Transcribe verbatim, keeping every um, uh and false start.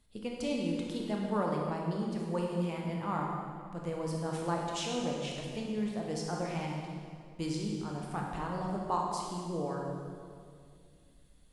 He continued to keep them whirling by means of waving hand and arm, but there was enough light to show Rich the fingers of his other hand, busy on the front panel of the box he wore.